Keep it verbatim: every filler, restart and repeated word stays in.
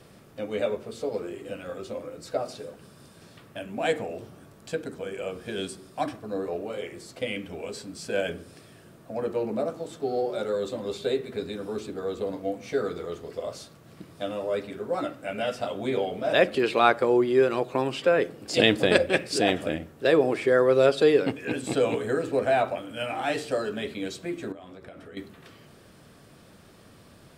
And we have a facility in Arizona, in Scottsdale. And Michael, typically of his entrepreneurial ways, came to us and said, I want to build a medical school at Arizona State because the University of Arizona won't share theirs with us, and I'd like you to run it. And that's how we all met. That's just like O U and Oklahoma State. Same thing, exactly. Same thing. They won't share with us either. So here's what happened. And then I started making a speech around the country